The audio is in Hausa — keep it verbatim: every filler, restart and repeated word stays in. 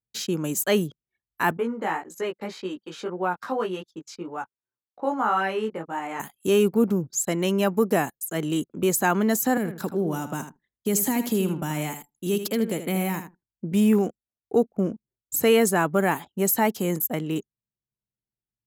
shi mai tsayi, abin da zai kashe ƙishirwa kawai yake cewa. Komawa ya yi da baya, ya yi gudu, sannan ya buga tsalle, bai samu nasarar kaɓowa ba, ya sake yin baya, ya ƙirga ɗaya, biyu, uku, sai ya zabura ya sake yin tsalle.